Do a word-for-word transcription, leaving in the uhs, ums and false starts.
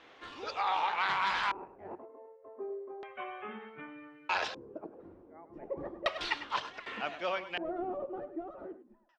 I'm going now. Oh my God!